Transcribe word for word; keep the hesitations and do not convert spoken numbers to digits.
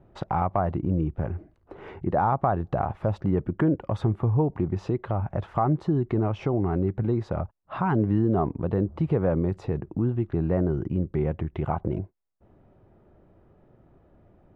arbejde i Nepal. Et arbejde, der først lige er begyndt, og som forhåbentlig vil sikre, at fremtidige generationer af nepalesere har en viden om, hvordan de kan være med til at udvikle landet i en bæredygtig retning.